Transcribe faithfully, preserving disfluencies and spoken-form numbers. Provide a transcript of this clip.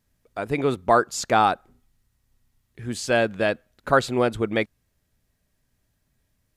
I think it was Bart Scott, who said that Carson Wentz would make